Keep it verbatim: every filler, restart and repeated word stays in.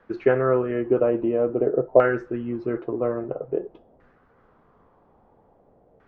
is generally a good idea, but it requires the user to learn a bit.